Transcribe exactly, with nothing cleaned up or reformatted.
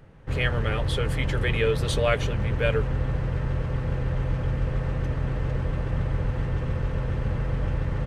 camera mount, so in future videos this will actually be better.